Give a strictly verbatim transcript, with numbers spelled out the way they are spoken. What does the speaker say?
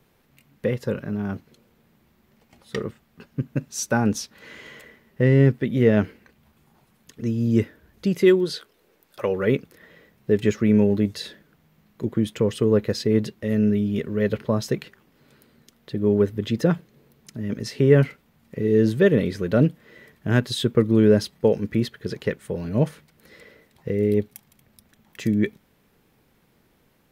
better in a sort of stance. Uh, but yeah, the details are alright. They've just remoulded Goku's torso, like I said, in the redder plastic to go with Vegeta. Um, his hair is very nicely done. I had to super glue this bottom piece because it kept falling off uh, to